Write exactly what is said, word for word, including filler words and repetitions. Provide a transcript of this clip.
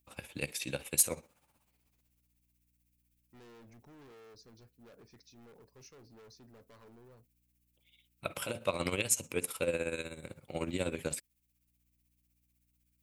réflexe, il a fait ça. Mais du coup, euh, ça veut dire qu'il y a effectivement autre chose. Il y a aussi de la paranoïa. Après, la paranoïa, ça peut être euh, en lien avec la